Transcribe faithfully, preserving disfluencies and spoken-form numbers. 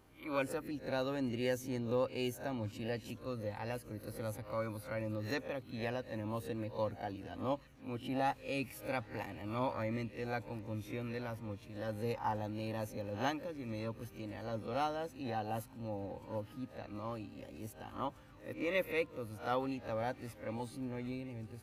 igual se ha filtrado, vendría siendo esta mochila, chicos, de alas, que ahorita se las acabo de mostrar en dos D, pero aquí ya la tenemos en mejor calidad, ¿no? Mochila extra plana, ¿no? Obviamente es la conjunción de las mochilas de alas negras y alas blancas, y en medio pues tiene alas doradas y alas como rojitas, ¿no? Y ahí está, ¿no? Tiene efectos, está bonita, ¿verdad? Esperemos si no lleguen eventos